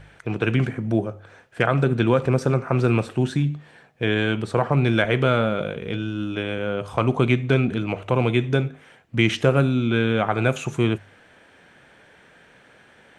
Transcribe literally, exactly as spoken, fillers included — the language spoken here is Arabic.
المدربين بيحبوها. في عندك دلوقتي مثلا حمزة المسلوسي، آه، بصراحة من اللعيبة الخلوقة جدا المحترمة جدا، بيشتغل آه، على نفسه في